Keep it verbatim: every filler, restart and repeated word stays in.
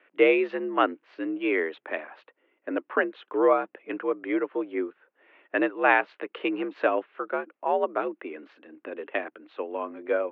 Days and months and years passed, and the prince grew up into a beautiful youth, and at last the king himself forgot all about the incident that had happened so long ago.